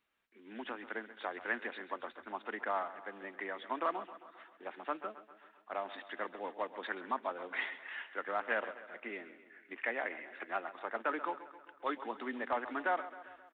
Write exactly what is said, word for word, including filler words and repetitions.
muchas diferen- o sea, diferencias en cuanto a estación histórica, depende en qué día nos encontramos, en la Semana Santa. Ahora vamos a explicar un poco cuál puede ser el mapa de lo que, de lo que va a hacer aquí en Vizcaya y en general la costa del Cantábrico. Hoy, como tú bien me acabas de comentar,